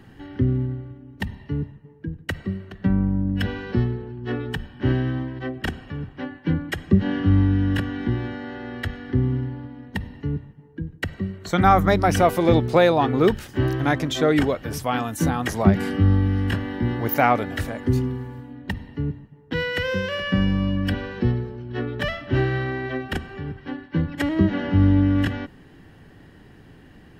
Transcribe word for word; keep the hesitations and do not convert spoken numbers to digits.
So now I've made myself a little play-along loop, and I can show you what this violin sounds like without an effect.